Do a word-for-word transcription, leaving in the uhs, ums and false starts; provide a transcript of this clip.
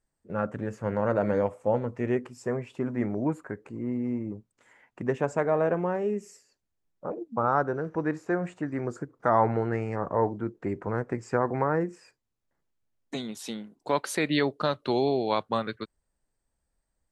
na trilha sonora da melhor forma, teria que ser um estilo de música que, que deixasse a galera mais animada, né? Não poderia ser um estilo de música calmo, nem a- algo do tipo, né? Tem que ser algo mais. Sim, sim. Qual que seria o cantor ou a banda que você...